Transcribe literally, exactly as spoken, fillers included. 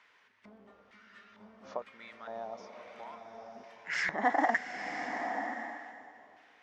Fuck me in my ass.